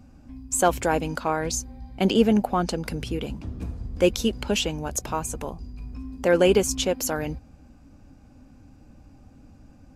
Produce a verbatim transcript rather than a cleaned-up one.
self-driving cars, and even quantum computing. They keep pushing what's possible. Their latest chips are in